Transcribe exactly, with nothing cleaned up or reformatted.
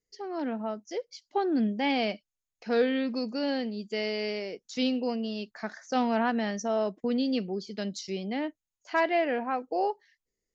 생활을 하지? 싶었는데 결국은 이제 주인공이 각성을 하면서 본인이 모시던 주인을 살해를 하고